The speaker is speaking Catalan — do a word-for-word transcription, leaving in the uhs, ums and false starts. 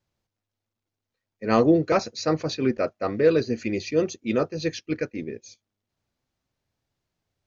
En algun cas s'han facilitat també les definicions i notes explicatives.